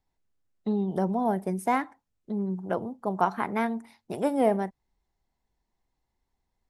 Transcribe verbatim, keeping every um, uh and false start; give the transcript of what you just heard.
Ừ, đúng rồi, chính xác. Ừ, đúng, cũng có khả năng những cái người mà